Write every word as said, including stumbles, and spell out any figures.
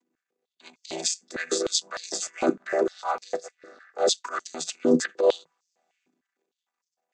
In East Texas, raisins and hot as protest multiple.